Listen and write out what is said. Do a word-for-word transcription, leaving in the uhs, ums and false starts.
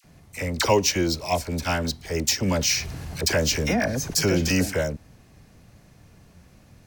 And coaches oftentimes pay too much attention yeah, to the defense.